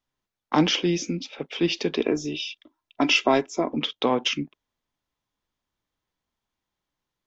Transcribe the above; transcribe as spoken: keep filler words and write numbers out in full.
Anschließend verpflichtete er sich an Schweizer und deutschen